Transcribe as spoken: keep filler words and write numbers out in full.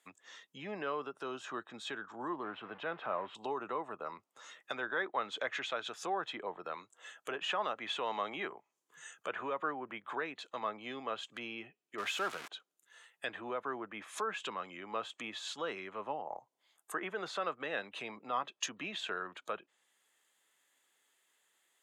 You know that those who are considered rulers of the Gentiles lord it over them, and their great ones exercise authority over them, but it shall not be so among you. But whoever would be great among you must be your servant, and whoever would be first among you must be slave of all. For even the Son of Man came not to be served, but